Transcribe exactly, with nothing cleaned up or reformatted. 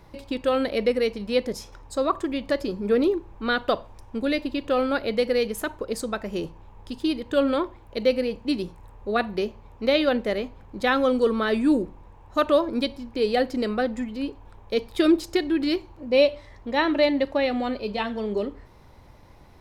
ki tolno e degré ji jeetati so waktuji tati joni ma top ngule kiki tolno e degré ji sappo e subaka he kikiɗi tolno e degré ji ɗiɗi wadde nde yontere jangol ngol ma yu hoto jettite yaltine mbajjuɗi e comci teddude de ngam rende koye mon e jangol ngol